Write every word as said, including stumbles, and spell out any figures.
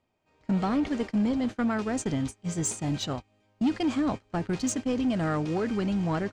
combined with a commitment from our residents, is essential. You can help by participating in our award-winning water